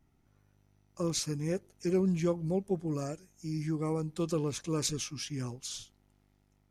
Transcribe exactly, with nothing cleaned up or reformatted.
El senet era un joc molt popular i hi jugaven totes les classes socials.